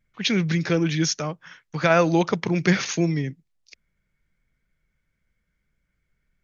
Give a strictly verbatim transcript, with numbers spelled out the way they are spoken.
continuo brincando disso e tal. Porque ela é louca por um perfume